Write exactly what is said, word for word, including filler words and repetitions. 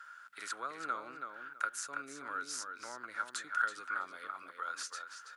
It is well known that some lemurs normally have two pairs of mammae on the breast,